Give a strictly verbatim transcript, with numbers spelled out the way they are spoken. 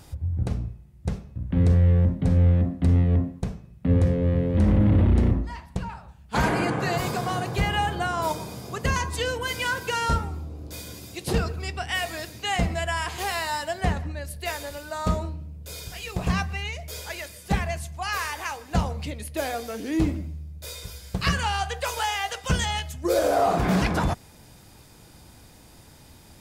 Can you stand the heat? Out of the door where the bullets rip!